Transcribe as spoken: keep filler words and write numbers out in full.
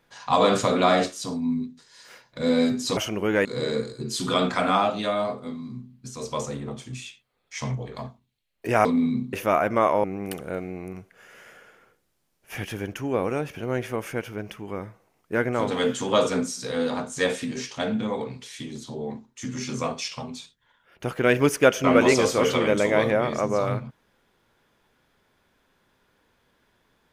Aber im Vergleich zum, äh, zum, War schon ruhiger. äh, zu Gran Canaria ähm, ist das Wasser hier natürlich schon ruhiger. Ja, ich Ähm, war einmal auf ähm, Fuerteventura, oder? Ich bin immer nicht auf Fuerteventura. Ja, genau. Fuerteventura sind, äh, hat sehr viele Strände und viel so typische Sandstrand. Doch, genau, ich musste gerade schon Dann muss überlegen, es das war schon wieder länger Fuerteventura her, gewesen aber sein.